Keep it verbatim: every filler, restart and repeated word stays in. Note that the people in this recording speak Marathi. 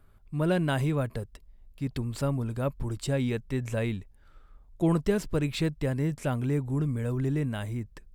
मला नाही वाटत की तुमचा मुलगा पुढच्या इयत्तेत जाईल. कोणत्याच परीक्षेत त्याने चांगले गुण मिळवलेले नाहीत.